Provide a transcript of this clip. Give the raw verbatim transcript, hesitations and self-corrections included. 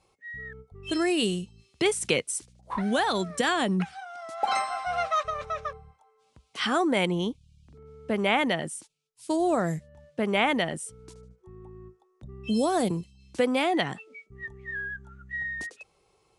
Three biscuits. Well done! How many bananas? Four bananas. One banana.